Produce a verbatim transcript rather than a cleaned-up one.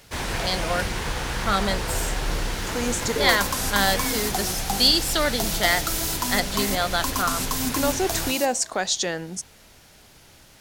and or comments. Please do. Yeah, uh, to the, the sorting chat at gmail dot com. You can also tweet us questions.